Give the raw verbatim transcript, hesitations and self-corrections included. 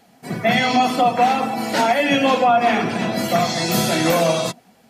Em uma só voz, a Ele louvaremos. Toque no Senhor.